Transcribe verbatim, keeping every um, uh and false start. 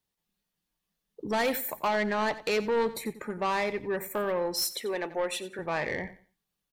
Life are not able to provide referrals to an abortion provider.